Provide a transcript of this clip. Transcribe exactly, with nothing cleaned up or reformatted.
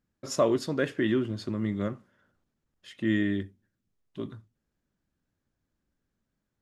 de saúde são dez períodos, né? Se eu não me engano. Acho que. Tudo.